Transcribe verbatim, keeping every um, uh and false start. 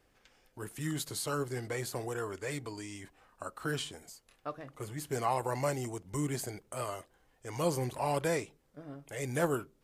refuse to serve them based on whatever they believe are Christians. Okay. Because we spend all of our money with Buddhists and uh, and Muslims all day. Uh-huh. They ain't never